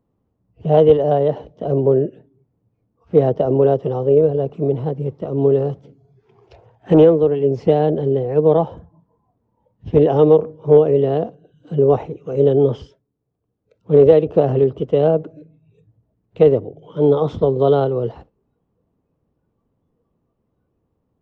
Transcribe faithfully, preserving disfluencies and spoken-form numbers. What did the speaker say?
في هذه الآية تأمل فيها تأملات عظيمة، لكن من هذه التأملات أن ينظر الإنسان أن العبرة في الأمر هو إلى الوحي وإلى النص. ولذلك أهل الكتاب كذبوا أن أصل الضلال والحق